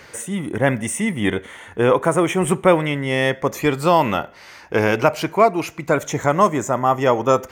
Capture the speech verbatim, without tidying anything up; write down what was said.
Remdesivir okazały się zupełnie niepotwierdzone. Dla przykładu szpital w Ciechanowie zamawiał